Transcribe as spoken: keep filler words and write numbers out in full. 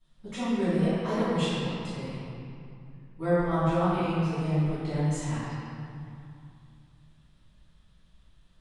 But John, really, I don't wish to walk today. Whereupon John Ames again put down his hat.